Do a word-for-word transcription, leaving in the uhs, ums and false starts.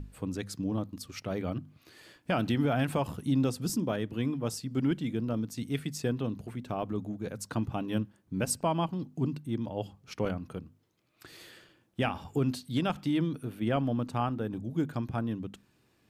von sechs Monaten zu steigern. Ja, indem wir einfach ihnen das Wissen beibringen, was sie benötigen, damit sie effiziente und profitable Google Ads-Kampagnen messbar machen und eben auch steuern können. Ja, und je nachdem, wer momentan deine Google-Kampagnen betreibt,